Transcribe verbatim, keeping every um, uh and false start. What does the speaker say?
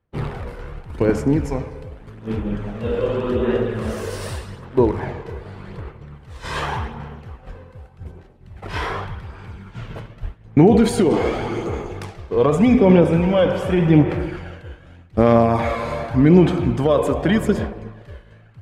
Поясниця. Добре. Ну вот и все. Разминка у меня занимает в среднем э, минут двадцать-тридцать.